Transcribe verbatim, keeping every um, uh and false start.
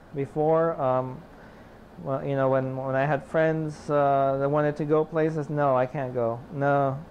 before. Um, well, you know, when when I had friends uh, that wanted to go places, no, I can't go. No,